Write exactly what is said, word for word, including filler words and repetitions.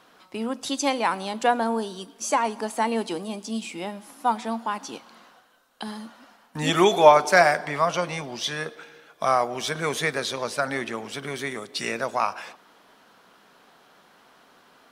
比如提前两年专门为一下一个三六九念经许愿放生化解。嗯、呃，你如果在，比方说你五十啊五十六岁的时候三六九，五十六岁有劫的话，